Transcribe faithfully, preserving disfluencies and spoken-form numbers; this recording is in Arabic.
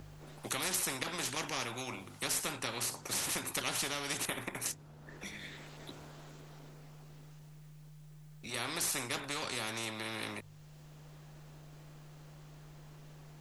وكمان السنجاب مش باربع رجول يا اسطى، انت اسكت انت متلعبش اللعبه دي تاني يا عم السنجاب بيق يعني م... م...